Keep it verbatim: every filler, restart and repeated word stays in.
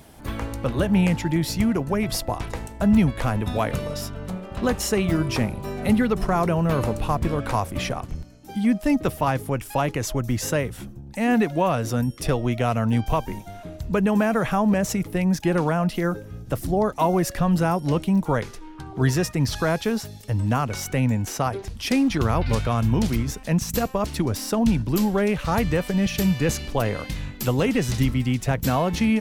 But let me introduce you to WaveSpot, a new kind of wireless. Let's say you're Jane, and you're the proud owner of a popular coffee shop. You'd think the five-foot ficus would be safe, and it was until we got our new puppy. But no matter how messy things get around here, the floor always comes out looking great, resisting scratches and not a stain in sight. Change your outlook on movies and step up to a Sony Blu-ray high-definition disc player, the latest D V D technology